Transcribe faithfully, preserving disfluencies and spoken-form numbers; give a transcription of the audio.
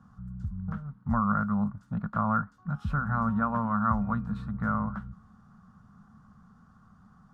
More red will make it duller. Not sure how yellow or how white this should go.